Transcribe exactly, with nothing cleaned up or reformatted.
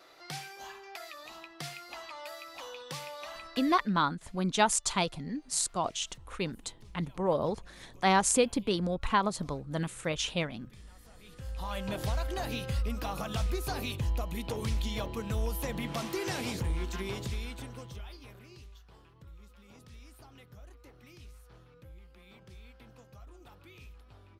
In that month, when just taken, scotched, crimped and broiled, they are said to be more palatable than a fresh herring.